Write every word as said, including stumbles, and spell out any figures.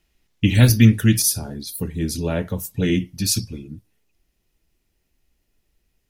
He has been criticized for his lack of plate discipline.